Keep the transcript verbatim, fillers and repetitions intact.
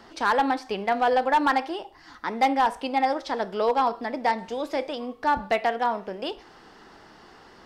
చాలా మంచి తినడం వల్ల కూడా మనకి అందంగా స్కిన్ అనేది కూడా చాలా గ్లోగా అవుతుందండి. దాని జ్యూస్ అయితే ఇంకా బెటర్గా ఉంటుంది.